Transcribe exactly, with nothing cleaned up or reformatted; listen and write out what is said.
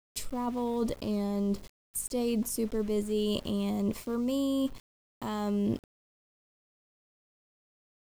traveled and stayed super busy. And for me, um,